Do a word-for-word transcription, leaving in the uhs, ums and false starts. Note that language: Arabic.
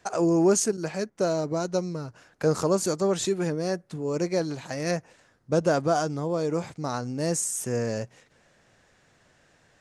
ووصل لحتة بعد ما كان خلاص يعتبر شبه مات ورجع للحياة. بدأ بقى ان هو يروح مع الناس،